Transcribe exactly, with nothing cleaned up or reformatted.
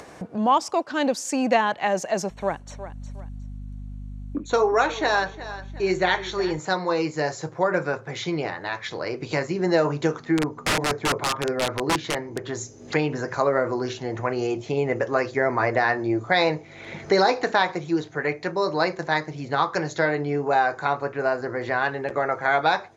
Moscow kind of see that as, as a threat. threat, threat. So Russia is actually in some ways uh, supportive of Pashinyan, actually, because even though he took through overthrew a popular revolution, which is framed as a color revolution in twenty eighteen, a bit like Euromaidan in Ukraine, they like the fact that he was predictable. They like the fact that he's not going to start a new uh, conflict with Azerbaijan in Nagorno-Karabakh.